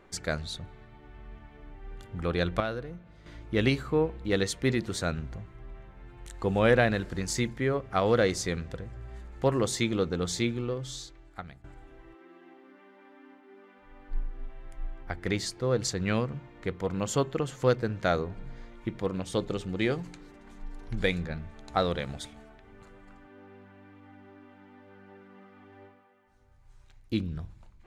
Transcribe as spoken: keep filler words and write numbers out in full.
descanso. Gloria al Padre, y al Hijo, y al Espíritu Santo, como era en el principio, ahora y siempre, por los siglos de los siglos. Amén. A Cristo el Señor, que por nosotros fue tentado y por nosotros murió, vengan, adorémoslo. Himno.